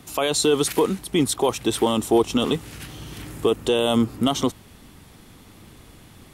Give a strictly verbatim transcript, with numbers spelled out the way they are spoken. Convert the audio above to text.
Fire service button. It's been squashed, this one, unfortunately. But um, National